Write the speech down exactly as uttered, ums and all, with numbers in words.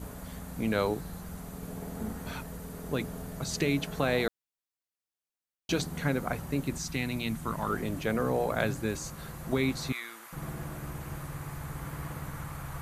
you know, like a stage play, or just kind of, I think it's standing in for art in general as this way to